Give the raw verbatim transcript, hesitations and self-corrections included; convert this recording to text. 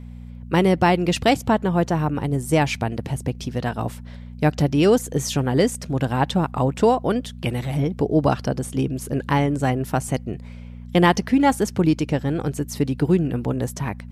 Meine beiden Gesprächspartner heute haben eine sehr spannende Perspektive darauf. Jörg Thaddeus ist Journalist, Moderator, Autor und generell Beobachter des Lebens in allen seinen Facetten. Renate Künast ist Politikerin und sitzt für die Grünen im Bundestag.